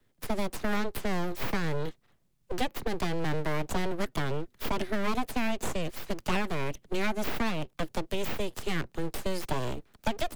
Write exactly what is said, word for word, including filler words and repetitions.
for the Toronto Sun, Gittsmeden member John Wickham said hereditary chiefs had gathered near the site of the B C camp on Tuesday. The